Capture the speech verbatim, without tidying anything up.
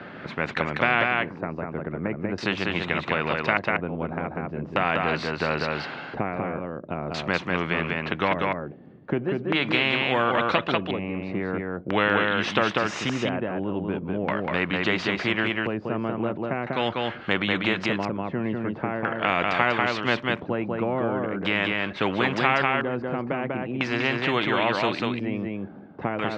Smith coming back. It sounds like they're going to make the decision. He's going to play left tackle. Then what happens inside? Does, does, does Tyler uh, Smith move in to guard? Could this be a game or a couple of games here where you start to see that a little bit more? Maybe Jason Peters plays some at left tackle. Maybe you get some opportunities for Tyler Smith to play guard again. So when Tyler does come back and eases into it, you're also easing Tyler